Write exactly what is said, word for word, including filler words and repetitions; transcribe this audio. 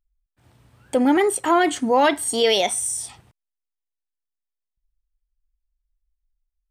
The Women's College World Series.